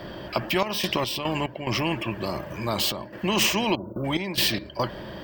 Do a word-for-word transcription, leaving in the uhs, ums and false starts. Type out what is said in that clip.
a pior situação no conjunto da nação. No Sul, o índice